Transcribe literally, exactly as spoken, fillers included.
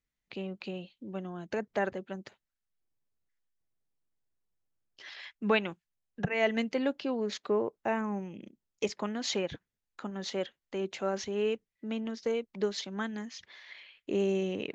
Ok, ok. Bueno, voy a tratar de pronto. Bueno, realmente lo que busco am, es conocer, conocer. De hecho, hace menos de dos semanas eh,